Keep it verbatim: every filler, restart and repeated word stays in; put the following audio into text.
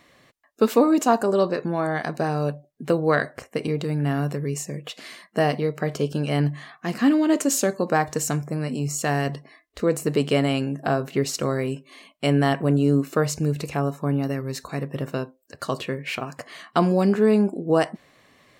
Before we talk a little bit more about the work that you're doing now, the research that you're partaking in, I kind of wanted to circle back to something that you said towards the beginning of your story, in that when you first moved to California, there was quite a bit of a, a culture shock. I'm wondering what